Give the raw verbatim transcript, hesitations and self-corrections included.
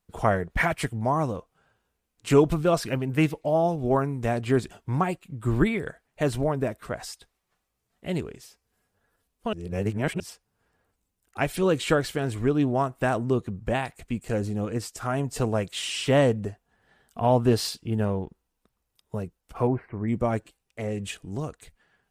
acquired, Patrick Marleau, Joe Pavelski. I mean, they've all worn that jersey. Mike Greer has worn that crest. Anyways, I feel like Sharks fans really want that look back because, you know, it's time to like shed all this, you know, like post-Reebok Edge look.